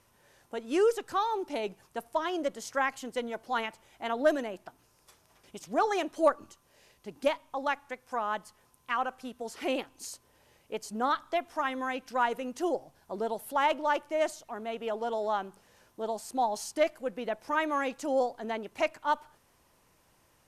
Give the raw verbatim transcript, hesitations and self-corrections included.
But use a Compig to find the distractions in your plant and eliminate them. It's really important to get electric prods out of people's hands. It's not their primary driving tool. A little flag like this, or maybe a little, um, little small stick would be their primary tool, and then you pick up